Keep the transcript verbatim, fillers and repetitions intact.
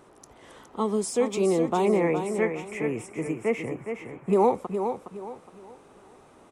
Although searching in binary search trees is efficient, you won't, you won't, you won't.